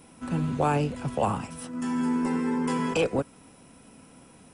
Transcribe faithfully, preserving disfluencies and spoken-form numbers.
way of life. It would